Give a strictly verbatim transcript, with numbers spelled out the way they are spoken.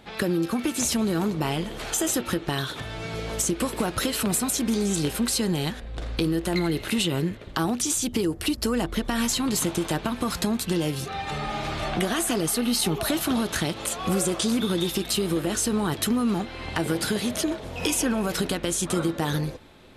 Comme une compétition de handball, ça se prépare. C'est pourquoi Préfond sensibilise les fonctionnaires, et notamment les plus jeunes, à anticiper au plus tôt la préparation de cette étape importante de la vie. Grâce à la solution Préfond Retraite, vous êtes libre d'effectuer vos versements à tout moment, à votre rythme et selon votre capacité d'épargne.